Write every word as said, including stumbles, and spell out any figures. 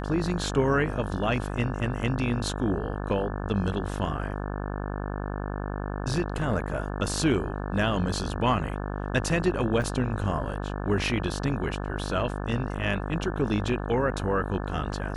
pleasing story of life in an Indian school called the Middle Five. Zitkalika, a Sioux, now Missus Bonney, attended a Western college where she distinguished herself in an intercollegiate oratorical contest.